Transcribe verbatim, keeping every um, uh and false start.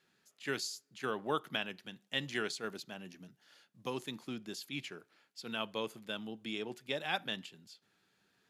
Jira, Jira Work Management and Jira Service Management both include this feature. So now both of them will be able to get app mentions.